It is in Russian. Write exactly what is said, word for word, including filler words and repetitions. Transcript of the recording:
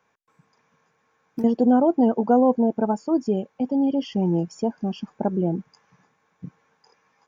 Международное уголовное правосудие — это не решение всех наших проблем.